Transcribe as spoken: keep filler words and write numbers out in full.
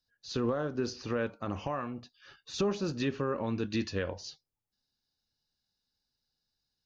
survived this threat unharmed, sources differ on the details.